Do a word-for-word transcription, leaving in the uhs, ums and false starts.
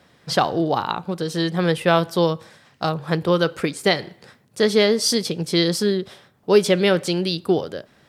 小物啊，或者是他们需要做呃很多的 present， 这些事情其实是我以前没有经历过的。